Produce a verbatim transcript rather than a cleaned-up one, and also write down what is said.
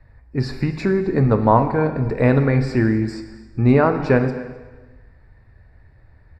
is featured in the manga and anime series Neon Genesis